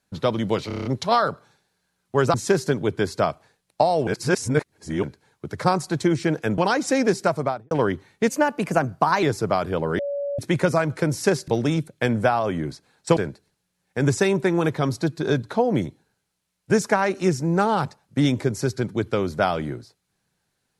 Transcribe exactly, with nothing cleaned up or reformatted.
W. Bush and TARP. Whereas I'm consistent with this stuff. Always consistent with the Constitution. And when I say this stuff about Hillary, it's not because I'm biased about Hillary. It's because I'm consistent belief and values. So, and the same thing when it comes to uh, Comey. This guy is not being consistent with those values.